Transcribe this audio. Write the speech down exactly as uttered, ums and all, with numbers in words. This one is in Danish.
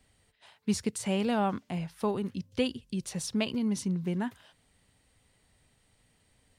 Vi skal tale om at få en idé i Tasmanien med sine venner,